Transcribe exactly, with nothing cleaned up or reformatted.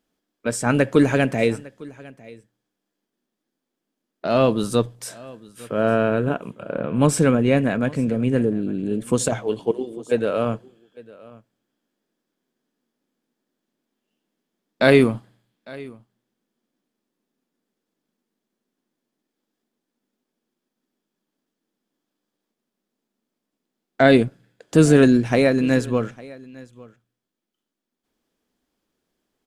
بس عندك كل حاجة انت عايزها. اه بالظبط. فلا، مصر مليانة أماكن جميلة لل- للفسح والخروج وكده. اه. أيوه. أيوه، تظهر الحقيقة للناس بره.